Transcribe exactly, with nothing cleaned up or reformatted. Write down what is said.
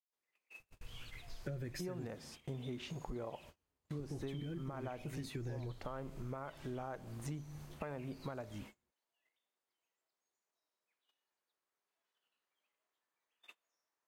Avec illness in Haitian Creole. You will say maladie one more time. Maladie. Finally, maladie.